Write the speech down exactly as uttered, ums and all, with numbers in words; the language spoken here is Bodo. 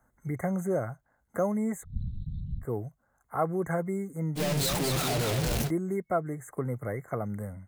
बिथांजोआ गावनि स्कुलखौ आबु धाबी इन्डियान स्कुल आरो दिल्ली पाब्लिक स्कुलनिफ्राय खालामदों।